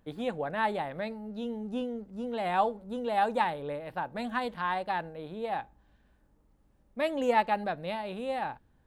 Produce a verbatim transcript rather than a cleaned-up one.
ไอ้เหี้ยหัวหน้าใหญ่แม่งยิ่งยิ่งยิ่งแล้วยิ่งแล้วใหญ่เลยไอ้สัตว์แม่งให้ท้ายกันไอ้เหี้ยแม่งเลียกันแบบเนี้ยไอ้เหี้ย